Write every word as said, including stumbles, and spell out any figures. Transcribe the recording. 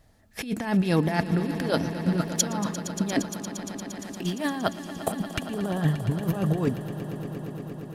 Khi ta biểu đạt đối tượng được cho nhận, ia compila nova agulha.